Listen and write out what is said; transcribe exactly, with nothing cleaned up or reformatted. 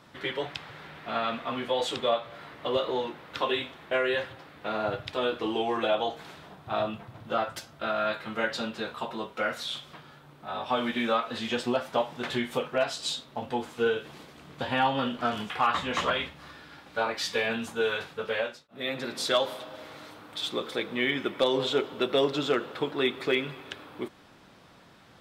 people, um, and we've also got a little cuddy area uh, down at the lower level, and that uh, converts into a couple of berths. Uh, how we do that is you just lift up the two footrests on both the, the helm and, and passenger side. That extends the, the beds. The engine itself just looks like new. The bilges are, the bilges are totally clean. We've